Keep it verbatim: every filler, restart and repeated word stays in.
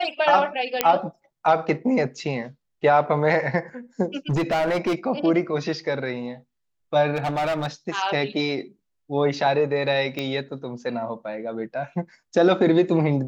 एक बार और आप ट्राई कर लो। आप आप कितनी अच्छी हैं कि आप हमें जिताने की को- पूरी कोशिश कर रही हैं, पर हमारा हाँ मस्तिष्क है कि बिल्कुल। वो इशारे दे रहा है कि ये तो तुमसे ना हो पाएगा बेटा। चलो फिर भी तुम हिंट